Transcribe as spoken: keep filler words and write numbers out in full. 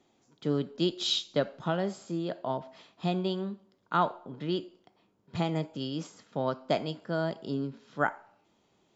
to ditch the policy of handing out grid penalties for technical infract